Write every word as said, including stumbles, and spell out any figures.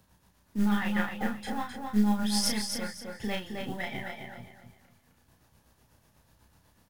neither ultima nor separate play well.